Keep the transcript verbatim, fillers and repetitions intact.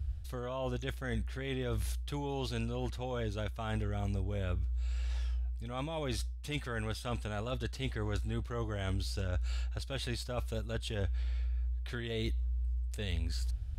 for all the different creative tools and little toys I find around the web. You know, I'm always tinkering with something. I love to tinker with new programs, uh, especially stuff that lets you create things.